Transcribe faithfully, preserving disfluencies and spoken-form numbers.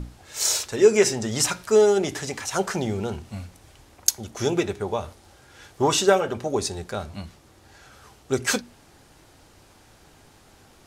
자, 여기에서 이제 이 사건이 터진 가장 큰 이유는 음. 이 구영배 대표가 요 시장을 좀 보고 있으니까 음. 우리 큐